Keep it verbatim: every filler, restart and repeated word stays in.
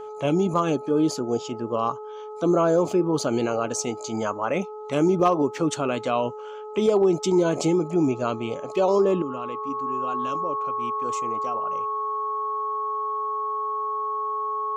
ဓမ္မိဘရဲ့ပြောရေးဆိုခွင့်ရှိသူကသမ္မတရုံး Facebook စာမျက်နှာကတဆင့်ကြေညာပါတယ်ဓမ္မိဘကိုဖြုတ်ချလိုက်ကြောင်းတရားဝင်ကြေညာခြင်းမပြုမီကပင်အပြောင်းလဲလိုလာတဲ့ပြည်သူတွေကလမ်းပေါ်ထွက်ပြီးပျော်ရွှင်နေကြပါတယ်